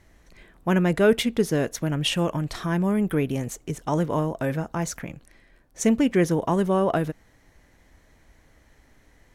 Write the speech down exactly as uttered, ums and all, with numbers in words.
One of my go-to desserts when I'm short on time or ingredients is olive oil over ice cream. Simply drizzle olive oil over